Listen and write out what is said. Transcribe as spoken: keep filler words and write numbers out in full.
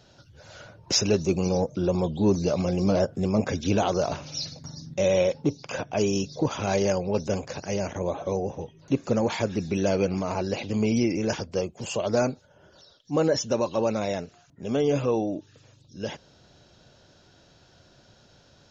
isla degno lama guud ama nimanka jilacda ah ee dibka ay ku hayaan wadanka ayaan rabaa xoogaho dibkana waxa dib bilaabeen ma aha lixdameeyay ilaa hadda ay ku socdaan mana isdaba qabanayaan niman yahow